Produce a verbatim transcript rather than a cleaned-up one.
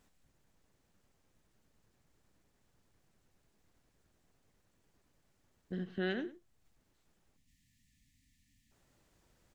Ujú.